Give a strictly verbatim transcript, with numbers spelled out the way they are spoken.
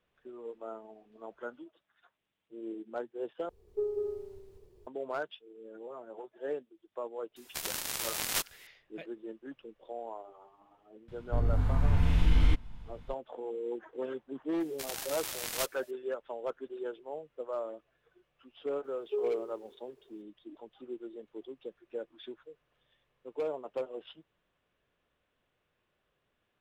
mais on, on est en plein doute. Et malgré ça, un bon match, et euh, voilà, un regret de ne pas avoir été efficace. Voilà. Le ouais. deuxième but, on prend à une demi-heure de la fin, un centre au premier côté, on passe, on rate, la dévi- enfin, on rate le dégagement, ça va toute seule euh, sur l'avancante qui, qui est tranquille au deuxième poteau, qui a plus qu'à la pousser au fond. Donc ouais, on n'a pas réussi.